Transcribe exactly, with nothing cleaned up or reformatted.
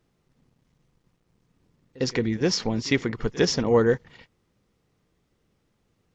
is going to be this one. See if we can put this in order.